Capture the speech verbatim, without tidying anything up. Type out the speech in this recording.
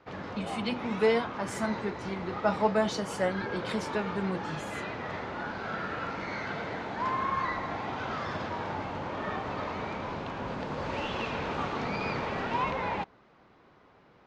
Il fut découvert à Sainte-Clotilde par Robin Chassagne et Christophe de Motis.